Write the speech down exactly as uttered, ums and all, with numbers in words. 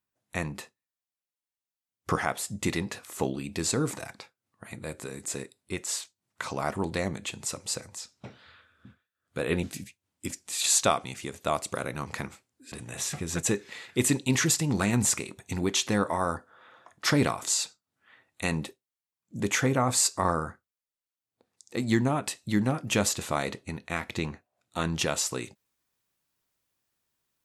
and perhaps didn't fully deserve that, right? That it's a it's collateral damage in some sense. But any, if, if stop me if you have thoughts, Brad. I know I'm kind of in this because it's a it's an interesting landscape in which there are trade-offs, and the trade-offs are you're not you're not justified in acting unjustly.